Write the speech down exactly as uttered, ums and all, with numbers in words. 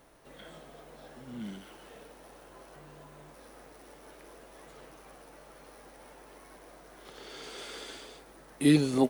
Hmm. إذ